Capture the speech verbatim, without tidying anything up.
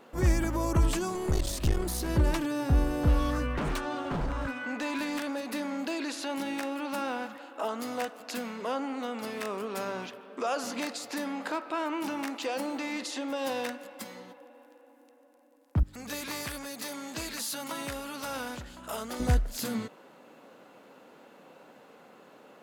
Bir borcum hiç kimselere, delirmedim deli sanıyorlar, anlattım anlamıyorlar. Vazgeçtim kapandım kendi içime. Delirmedim deli sanıyorlar, anlattım.